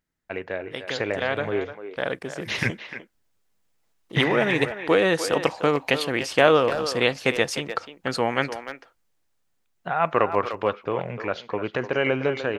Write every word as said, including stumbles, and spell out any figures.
Dale, dale, Hay que, excelente, claro, muy bien. claro que sí. Y bueno, y después otro juego que haya viciado sería el G T A cinco en su momento. Ah, pero por supuesto, un clásico. ¿Viste el trailer del seis?